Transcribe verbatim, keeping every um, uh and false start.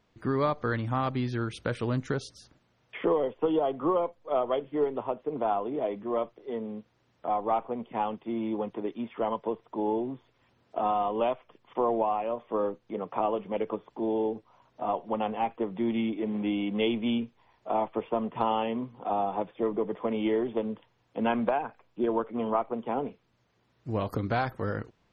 grew up, or any hobbies or special interests? Sure. So, yeah, I grew up uh, right here in the Hudson Valley. I grew up in uh, Rockland County, went to the East Ramapo schools, uh, left for a while for, you know, college, medical school, uh, went on active duty in the Navy uh, for some time, uh, have served over twenty years, and, and I'm back here working in Rockland County. Welcome back. We're